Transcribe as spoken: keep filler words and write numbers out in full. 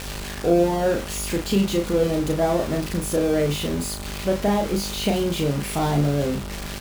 or strategically in development considerations, but that is changing finally.